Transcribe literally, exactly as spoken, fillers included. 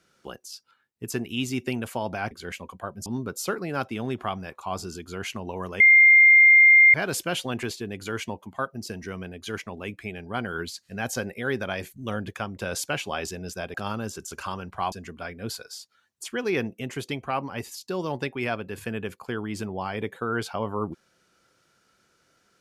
blitz. It's an easy thing to fall back exertional compartments, but certainly not the only problem that causes exertional lower leg. I've had a special interest in exertional compartment syndrome and exertional leg pain in runners, and that's an area that I've learned to come to specialize in, is that Ghana's, it's a common problem syndrome diagnosis. It's really an interesting problem. I still don't think we have a definitive, clear reason why it occurs. However,